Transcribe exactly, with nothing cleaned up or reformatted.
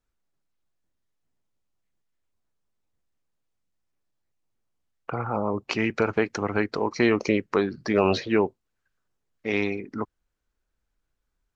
Ah, ok, perfecto, perfecto. Ok, ok, pues digamos que yo, eh, lo